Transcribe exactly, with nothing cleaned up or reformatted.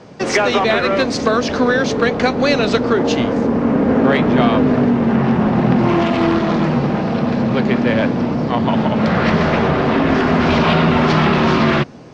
Steve Addington's first career Sprint Cup win as a crew chief. Great job. Look at that. Oh.